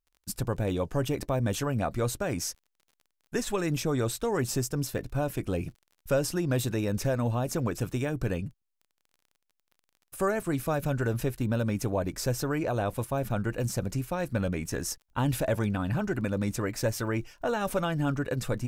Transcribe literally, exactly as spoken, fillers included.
to prepare your project by measuring up your space. This will ensure your storage systems fit perfectly. Firstly, measure the internal height and width of the opening. For every five hundred fifty millimeter wide accessory, allow for five hundred seventy-five millimeters, and for every nine hundred millimeter accessory, allow for nine hundred twenty